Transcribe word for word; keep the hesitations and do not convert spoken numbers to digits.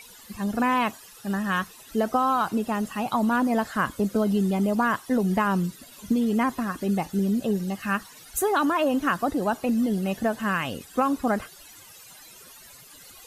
ครั้งแรกนะคะแล้วก็มีการใช้อัลมาเนี่ยแหละค่ะเป็นตัวยืนยันได้ว่าหลุมดำนี่หน้าตาเป็นแบบนี้เองนะคะซึ่งอัลมาเองค่ะก็ถือว่าเป็นหนึ่งในเครือข่ายกล้องโทรทัศน์